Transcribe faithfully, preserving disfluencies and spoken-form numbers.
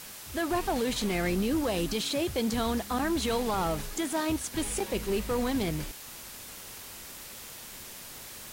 The revolutionary new way to shape and tone Arms You'll Love, designed specifically for women.